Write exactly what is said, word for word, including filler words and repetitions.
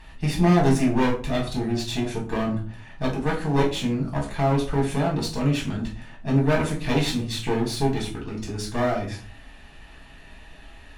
He smiled as he walked after his chief had gone, at the recollection of Kara's profound astonishment and the gratification he strove so desperately to disguise.